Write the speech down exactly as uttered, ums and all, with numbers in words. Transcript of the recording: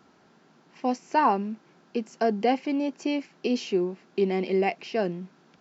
for some it's A definitive issue in an election